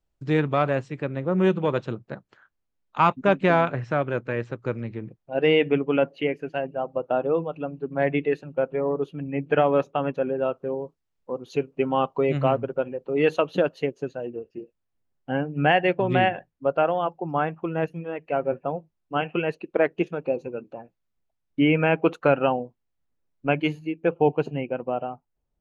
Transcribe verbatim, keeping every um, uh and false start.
देर बाद ऐसे करने के बाद मुझे तो बहुत अच्छा लगता है। आपका क्या बिल्कुल। हिसाब रहता है ये सब करने के लिए? अरे बिल्कुल अच्छी एक्सरसाइज आप बता रहे हो, मतलब जो मेडिटेशन कर रहे हो और उसमें निद्रा अवस्था में चले जाते हो और सिर्फ दिमाग को हम्म हम्म, एकाग्र कर लेते हो, ये सबसे अच्छी एक्सरसाइज होती है। हैं? मैं देखो, जी। मैं बता रहा हूँ आपको माइंडफुलनेस में मैं क्या करता हूँ, माइंडफुलनेस की प्रैक्टिस में कैसे करता हूँ। कि मैं कुछ कर रहा हूँ, मैं किसी चीज पे फोकस नहीं कर पा रहा,